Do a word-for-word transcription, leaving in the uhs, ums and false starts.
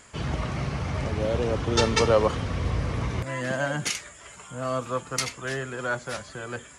जानुपर्यो अब यहाँ यहाँ अर्थ फेरि पुरै लिएर आएको छ हँसियाले